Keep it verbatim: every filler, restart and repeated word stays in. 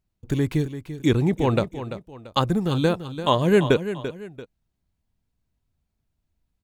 ത്തിലേക്ക് ഇറങ്ങിപ്പോണ്ട. അതിന് നല്ല ആഴണ്ട്.